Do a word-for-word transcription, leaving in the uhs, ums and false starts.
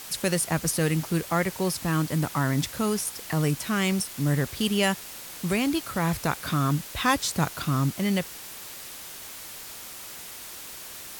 for this episode include articles found in the Orange Coast, L A Times, Murderpedia, randy craft dot com, patch dot com, and an